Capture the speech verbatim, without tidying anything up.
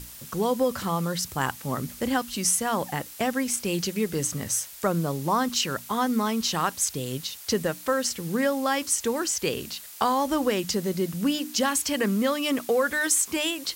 a global commerce platform that helps you sell at every stage of your business, from the launch your online shop stage to the first real-life store stage, all the way to the did we just hit a million orders stage.